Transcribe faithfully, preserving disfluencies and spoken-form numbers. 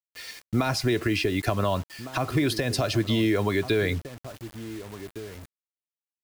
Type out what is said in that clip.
Massively appreciate you coming on. How can people stay in touch with you and what you're doing?